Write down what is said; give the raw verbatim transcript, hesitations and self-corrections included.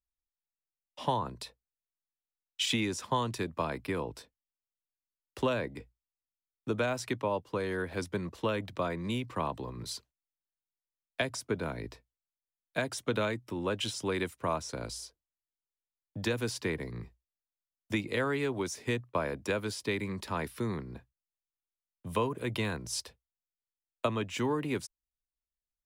Haunt. She is haunted by guilt. Plague. The basketball player has been plagued by knee problems. Expedite. Expedite the legislative process. Devastating. The area was hit by a devastating typhoon. Vote against. A majority of